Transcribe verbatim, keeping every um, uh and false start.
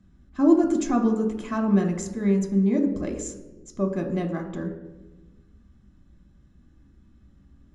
"How about the trouble that the cattlemen experience when near the place?" spoke up Ned Rector.